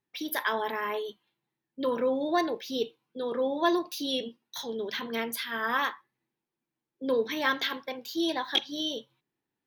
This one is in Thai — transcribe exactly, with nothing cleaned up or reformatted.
พี่จะเอาอะไรหนูรู้ว่าหนูผิดหนูรู้ว่าลูกทีมของหนูทำงานช้าหนูพยายามทำเต็มที่แล้วค่ะพี่